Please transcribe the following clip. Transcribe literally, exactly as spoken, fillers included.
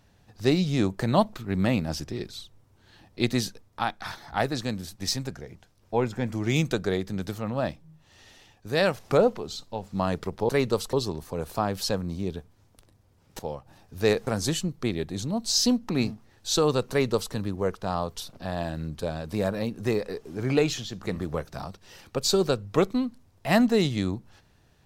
the E U cannot remain as it is. It is uh, either it's going to disintegrate or it's going to reintegrate in a different way. The purpose of my proposal, trade-off proposal for a five, seven year for the transition period is not simply mm. so that trade-offs can be worked out and uh, the, arra- the uh, relationship can be worked out, but so that Britain and the E U